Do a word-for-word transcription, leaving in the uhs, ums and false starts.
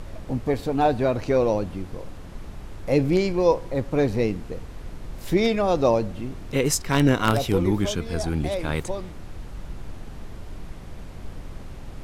un personaggio archeologico, è vivo e presente fino ad oggi. Er ist keine archäologische Persönlichkeit.